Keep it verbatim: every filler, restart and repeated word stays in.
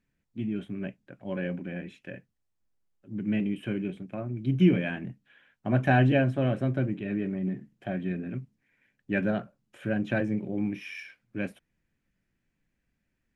Gidiyorsun Mac'ten oraya buraya işte bir menüyü söylüyorsun falan. Gidiyor yani. Ama tercihen sorarsan tabii ki ev yemeğini tercih ederim. Ya da franchising olmuş restoran.